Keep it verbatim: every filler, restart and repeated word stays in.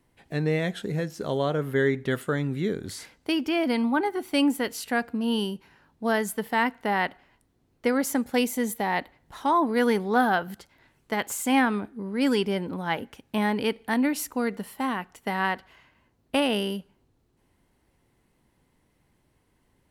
And they actually had a lot of very differing views. They did. And one of the things that struck me was the fact that there were some places that Paul really loved that Sam really didn't like. And it underscored the fact that, A,